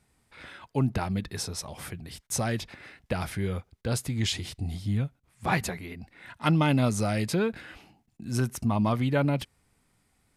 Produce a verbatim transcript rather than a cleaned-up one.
Und damit ist es auch, finde ich, Zeit dafür, dass die Geschichten hier weitergehen. An meiner Seite sitzt Mama wieder natürlich.